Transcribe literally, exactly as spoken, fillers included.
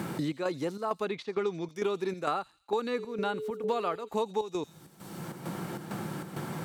ಈಗ ಎಲ್ಲಾ ಪರೀಕ್ಷೆಗಳು ಮುಗ್ದಿರೋದ್ರಿಂದ ಕೊನೆಗೂ ನಾನ್ ಫುಟ್ಬಾಲ್ ಆಡೋಕ್ ಹೋಗ್ಬೋದು.